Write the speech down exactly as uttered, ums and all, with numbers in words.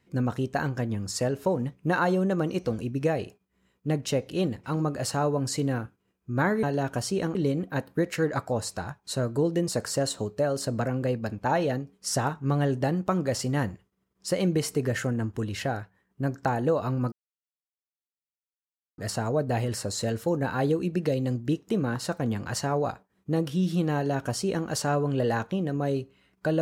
na makita ang kanyang cellphone na ayaw naman itong ibigay. Nag-check-in ang mag-asawang sina Mariala Casianglin at Richard Acosta sa Golden Success Hotel sa Barangay Bantayan sa Mangaldan, Pangasinan. Sa investigasyon ng pulisya, nagtalo ang mag-asawa dahil sa cellphone na ayaw ibigay ng biktima sa kanyang asawa. Naghihinala kasi ang asawang lalaki na may